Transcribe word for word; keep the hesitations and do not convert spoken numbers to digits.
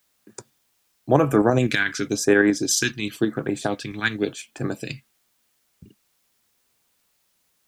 One of the running gags of the series is Sidney frequently shouting Language, Timothy!